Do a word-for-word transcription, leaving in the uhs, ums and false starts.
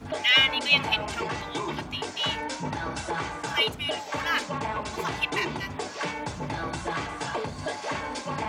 หน้านี่ก็ยังเห็นช่องตัวปกติดีใครจะไปรู้ล่ะว่าเขาคิดแบบนั้น